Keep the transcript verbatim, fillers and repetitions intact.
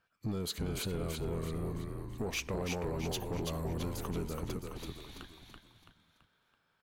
Nu ska vi fira vår årsdag imorgon och kolla och dit går vidare typ.